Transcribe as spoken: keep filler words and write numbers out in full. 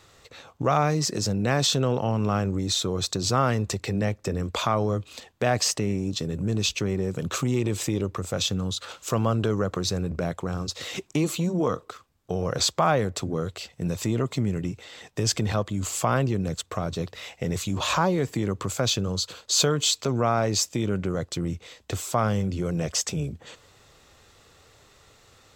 Rise is a national online resource designed to connect and empower backstage and administrative and creative theater professionals from underrepresented backgrounds. If you work or aspire to work in the theater community, this can help you find your next project. And if you hire theater professionals, search the Rise Theater Directory to find your next team.